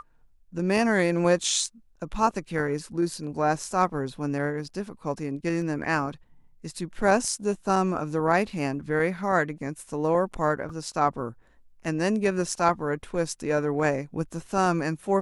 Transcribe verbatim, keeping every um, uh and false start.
The manner in which apothecaries loosen glass stoppers when there is difficulty in getting them out is to press the thumb of the right hand very hard against the lower part of the stopper, and then give the stopper a twist the other way with the thumb and forefinger.